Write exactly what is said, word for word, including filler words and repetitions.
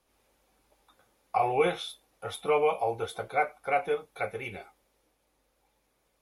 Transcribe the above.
A l'oest es troba el destacat cràter Caterina.